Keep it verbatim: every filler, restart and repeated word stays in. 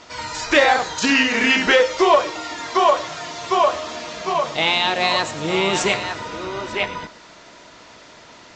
Steph G Remix. Koi, koi, koi, koi. R S Music.